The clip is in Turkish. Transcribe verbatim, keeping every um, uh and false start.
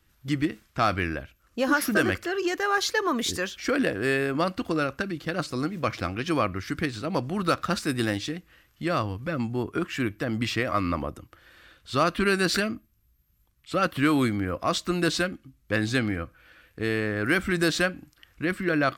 gibi tabirler. Ya bu hastalıktır ya da başlamamıştır. Şöyle e, mantık olarak tabii ki her hastalığın bir başlangıcı vardır şüphesiz ama burada kastedilen şey yahu ben bu öksürükten bir şey anlamadım. Zatüre desem zatüre uymuyor. Astım desem benzemiyor. E, reflü desem reflü alakalı